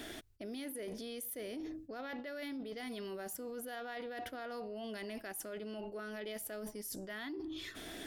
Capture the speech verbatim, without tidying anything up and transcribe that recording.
Emyezi egiyise wabaddewo embiranye mu basuubuzi abaali batwala obuwunga ne kasooli mu ggwanga lya South Sudan